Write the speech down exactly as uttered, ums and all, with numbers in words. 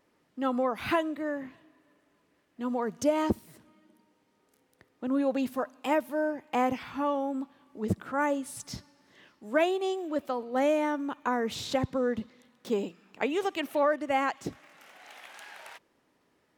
no more hunger, no more death, when we will be forever at home with Christ, reigning with the Lamb, our shepherd king. Are you looking forward to that?